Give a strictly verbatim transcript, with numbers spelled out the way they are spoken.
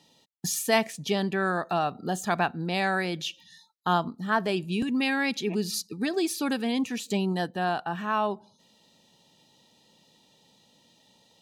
sex, gender, uh, let's talk about marriage, um, how they viewed marriage. It was really sort of interesting that the uh, how